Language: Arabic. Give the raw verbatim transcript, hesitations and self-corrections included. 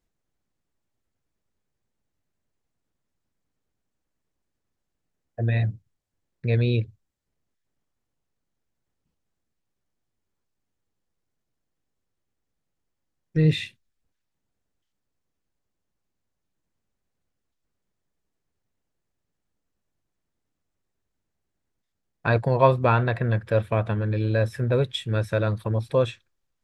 تمام. جميل. ماشي. هيكون غصب عنك انك ترفع تمن السندوتش مثلا خمستاشر.